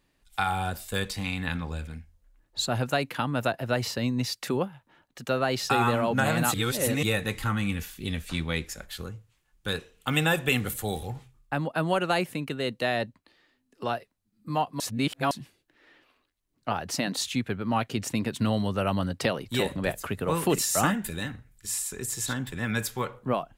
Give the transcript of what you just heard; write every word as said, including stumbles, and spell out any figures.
Uh, thirteen and eleven. So have they come? Have they, have they seen this tour? Do they see um, their old no, man up there? Yeah, they're coming in a, in a few weeks, actually. But, I mean, they've been before. And and what do they think of their dad? Like, my, my, oh, it sounds stupid, but my kids think it's normal that I'm on the telly talking yeah, about cricket well, or footy, right? It's the same for them. It's, it's the same for them. That's what right.